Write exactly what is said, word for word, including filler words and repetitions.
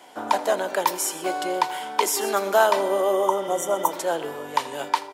atana kanisi yete Yesu nangao mazana talo ya ya